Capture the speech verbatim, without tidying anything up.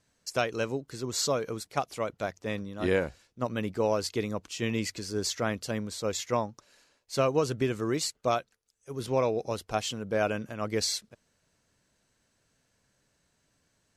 state level because it was so it was cutthroat back then. You know, yeah. not many guys getting opportunities because the Australian team was so strong. So it was a bit of a risk, but it was what I was passionate about, and, and I guess